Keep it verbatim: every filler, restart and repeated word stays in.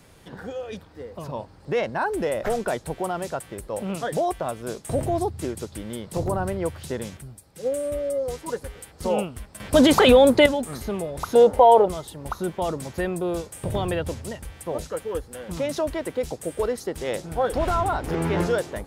グーいってそうで、なんで今回常滑かっていうと、うん、ボーターズここぞっていう時に常滑によく来てるんよ。おお、そうですね。そう、うん、まあ実際よんていボックスもスーパーアルナシもスーパーアルも全部常滑でやったもんね。確かにそうですね。検証系って結構ここでしてて、戸田は実験場やったんや